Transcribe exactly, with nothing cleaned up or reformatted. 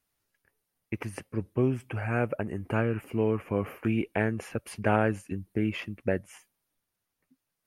It is proposed to have an entire floor for free and subsidized inpatient beds.